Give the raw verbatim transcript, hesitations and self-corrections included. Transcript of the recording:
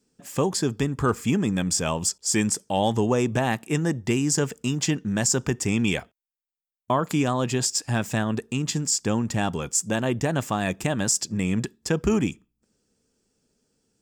Folks have been perfuming themselves since all the way back in the days of ancient Mesopotamia. Archaeologists have found ancient stone tablets that identify a chemist named Taputi.